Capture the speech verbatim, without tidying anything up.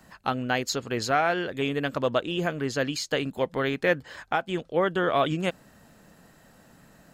ang Knights of Rizal, gayon din ang Kababaihang Rizalista Incorporated at yung Order, uh, yun nga,